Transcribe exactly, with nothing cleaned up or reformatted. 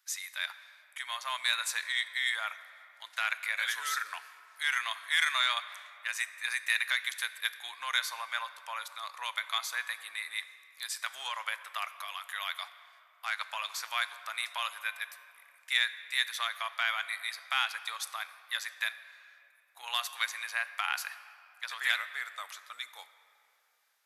siitä. Ja kyllä mä oon samaa mieltä, että se Y, YR on tärkeä resurssi. Eli Yrno. Yrno, Yrno joo. Ja sitten ja sit ennen kaikki just, että et kun Norjassa ollaan melottu paljon just no, Roopen kanssa etenkin, niin, niin sitä vuorovettä tarkkaillaan kyllä aika, aika paljon, koska se vaikuttaa niin paljon, että et, tie, tietyssä aikaa päivään niin, niin sä pääset jostain ja sitten kun on laskuvesi, niin sä et pääse. Ja se Vir, virtaukset on niin kovaa.